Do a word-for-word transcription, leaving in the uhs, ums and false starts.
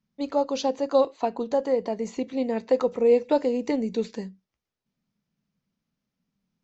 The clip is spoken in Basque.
Akademikoak osatzeko fakultate eta diziplina arteko proiektuak egiten dituzte.